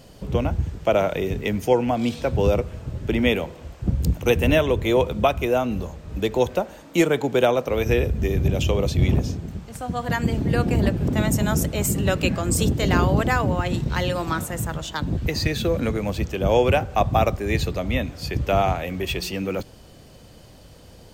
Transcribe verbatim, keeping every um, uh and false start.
para eh, en forma mixta poder primero retener lo que va quedando de costa y recuperarla a través de, de, de las obras civiles. ¿Esos dos grandes bloques de lo que usted mencionó es lo que consiste la obra o hay algo más a desarrollar? Es eso en lo que consiste la obra. Aparte de eso también se está embelleciendo la